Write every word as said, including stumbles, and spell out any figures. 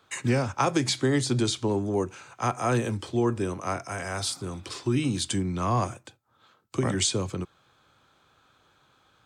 Yeah, I've experienced the discipline of the Lord. I, I implored them. I, I asked them, please do not put right. yourself in a